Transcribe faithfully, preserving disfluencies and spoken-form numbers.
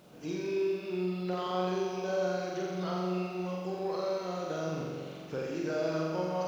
إن علينا جمعه وقرآنه فإذا قرأ